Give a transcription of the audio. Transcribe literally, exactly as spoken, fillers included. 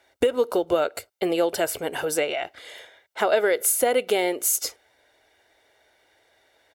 biblical book in the Old Testament, Hosea. However, it's set against